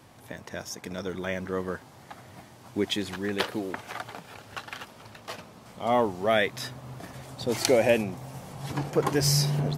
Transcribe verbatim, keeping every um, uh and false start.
Fantastic. Another Land Rover, which is really cool. All right. So let's go ahead and put this, there's